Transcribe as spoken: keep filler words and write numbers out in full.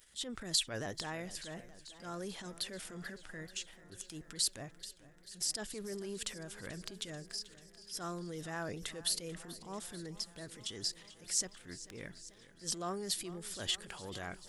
Much impressed by that dire threat, Dolly helped her from her perch with deep respect, and Stuffy relieved her of her empty jugs, solemnly vowing to abstain from all fermented beverages except root beer, as long as feeble flesh could hold out.